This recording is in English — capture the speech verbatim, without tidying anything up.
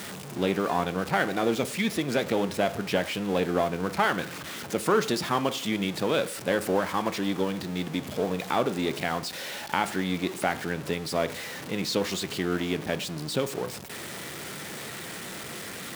later on in retirement. Now, there's a few things that go into that projection later on in retirement. The first is, how much do you need to live? Therefore, how much are you going to need to be pulling out of the accounts after you get factor in things like any Social Security and pensions and so forth.